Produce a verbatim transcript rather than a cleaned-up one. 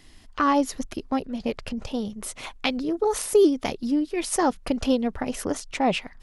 eyes with the ointment it contains, and you will see that you yourself contain a priceless treasure.